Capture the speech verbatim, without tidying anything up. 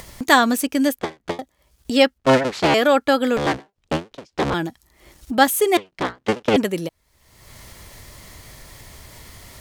താമസിക്കുന്ന സ്ഥലത്ത് എപ്പോഴും ഷെയർ ഓട്ടോകളുള്ളത് എനിക്കിഷ്ടമാണ്. ബസ്സിനായി കാത്തിരിക്കേണ്ടതില്ല.